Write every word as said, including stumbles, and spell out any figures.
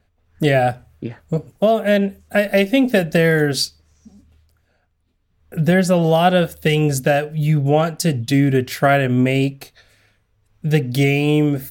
Yeah. Yeah. Well, and I, I think that there's there's a lot of things that you want to do to try to make the game